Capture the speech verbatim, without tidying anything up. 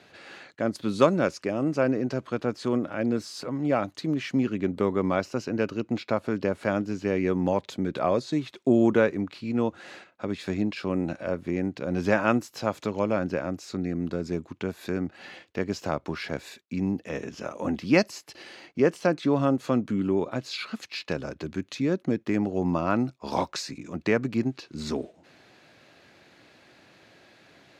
Ganz besonders gern seine Interpretation eines, ähm, ja, ziemlich schmierigen Bürgermeisters in der dritten Staffel der Fernsehserie Mord mit Aussicht oder im Kino, habe ich vorhin schon erwähnt, eine sehr ernsthafte Rolle, ein sehr ernstzunehmender, sehr guter Film, der Gestapo-Chef in Elsa. Und jetzt, jetzt hat Johann von Bülow als Schriftsteller debütiert mit dem Roman Roxy. Und der beginnt so.